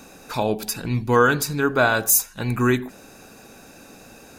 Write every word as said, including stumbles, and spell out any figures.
coped and burnt in their beds, and Greek